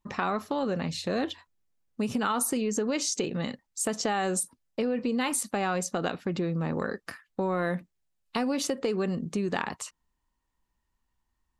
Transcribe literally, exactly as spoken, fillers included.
powerful than I should. We can also use a wish statement, such as, it would be nice if I always felt up for doing my work, or I wish that they wouldn't do that.